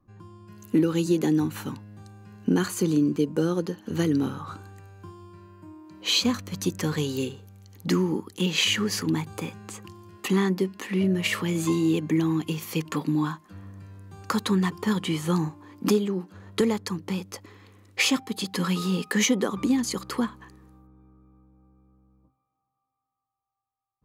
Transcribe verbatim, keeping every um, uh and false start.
L'oreiller d'un enfant. Marceline Desbordes, Valmore. Cher petit oreiller, doux et chaud sous ma tête, plein de plumes choisies et blanc et fait pour moi. Quand on a peur du vent, des loups, de la tempête, cher petit oreiller, que je dors bien sur toi.